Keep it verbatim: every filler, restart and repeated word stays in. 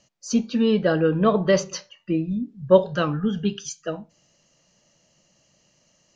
Située dans le nord-est du pays, bordant l'Ouzbékistan.